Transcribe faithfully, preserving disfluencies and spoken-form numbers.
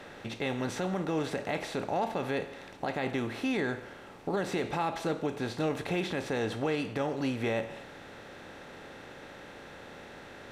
And when someone goes to exit off of it, like I do here, we're going to see it pops up with this notification that says, wait, don't leave yet.